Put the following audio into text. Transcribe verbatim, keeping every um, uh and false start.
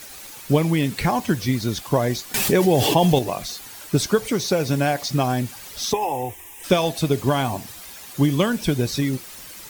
When we encounter Jesus Christ, it will humble us. The scripture says in Acts nine, Saul fell to the ground. We learn through this he